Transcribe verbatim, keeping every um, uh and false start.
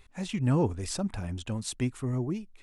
As you know, they sometimes don't speak for a week.